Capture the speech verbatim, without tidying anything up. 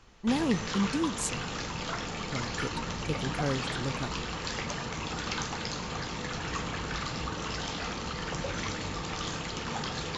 No, indeed, sir, replied Kit, taking courage to look up.